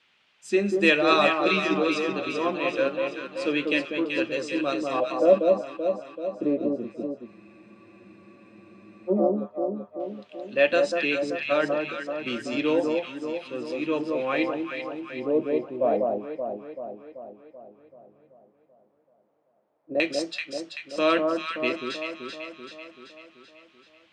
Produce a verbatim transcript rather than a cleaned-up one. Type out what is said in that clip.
Since there are three zeros in the denominator, so we can put the decimal after three digits. Let us take third be zero, so zero point zero eight five. Next, third bit